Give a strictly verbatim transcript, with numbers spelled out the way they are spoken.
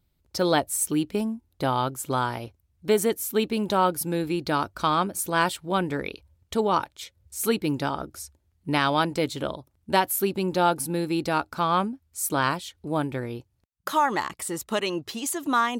to let sleeping dogs lie. Visit sleepingdogsmovie.com slash Wondery to watch Sleeping Dogs, now on digital. That's sleepingdogsmovie.com slash Wondery. CarMax is putting peace of mind